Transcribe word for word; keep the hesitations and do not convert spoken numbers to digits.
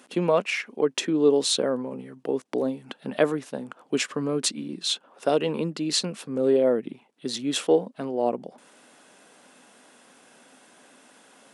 Too much or too little ceremony are both blamed, and everything which promotes ease, without an indecent familiarity, is useful and laudable.